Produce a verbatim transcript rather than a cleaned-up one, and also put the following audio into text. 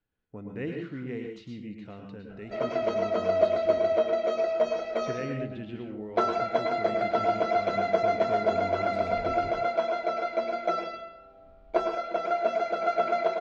When they create T V content, they control the world as well. Today in the digital world, people create the digital content to control the minds of people.